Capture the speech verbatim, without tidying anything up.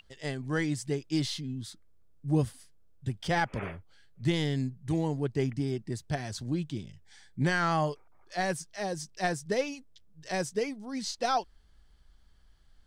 and raise their issues with the Capitol than doing what they did this past weekend. Now, as as as they as they reached out